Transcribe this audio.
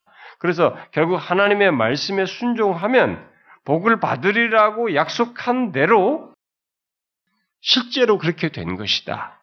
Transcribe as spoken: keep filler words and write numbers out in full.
그래서 결국 하나님의 말씀에 순종하면 복을 받으리라고 약속한 대로 실제로 그렇게 된 것이다.